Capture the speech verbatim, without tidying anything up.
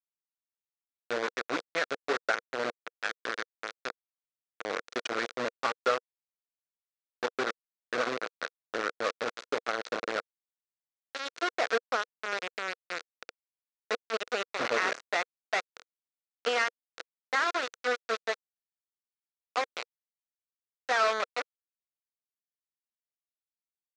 And if we can't report back to one of the or a situation that pops up, we'll do it. You know what I mean? Or, or, or still find something else. And you take that responsibility during the communication aspect, but and now it's really like, okay, so if